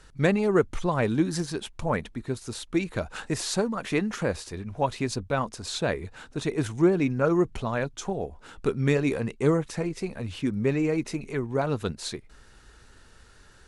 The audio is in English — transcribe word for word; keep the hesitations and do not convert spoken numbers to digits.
Many a reply loses its point because the speaker is so much interested in what he is about to say that it is really no reply at all, but merely an irritating and humiliating irrelevancy.